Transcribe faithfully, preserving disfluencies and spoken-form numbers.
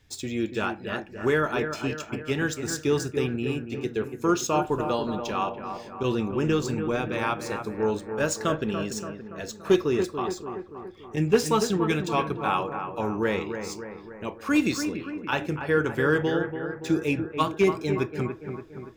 Studio dot net, where I teach beginners the skills that they need to get their first software development job, building Windows and web apps at the world's best companies as quickly as possible. In this lesson, we're going to talk about arrays. Now, previously, I compared a variable to a bucket in the com